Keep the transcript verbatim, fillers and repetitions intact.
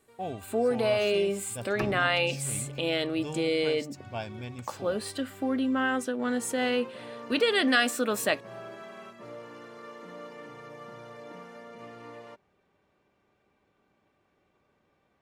four days, three nights, and we did close to forty miles, I want to say. We did a nice little section.